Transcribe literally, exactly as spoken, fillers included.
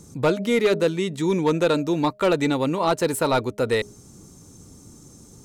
ಬಲ್ಗೇರಿಯಾದಲ್ಲಿ June ಒಂದರಂದು ಮಕ್ಕಳ ದಿನವನ್ನು ಆಚರಿಸಲಾಗುತ್ತದೆ.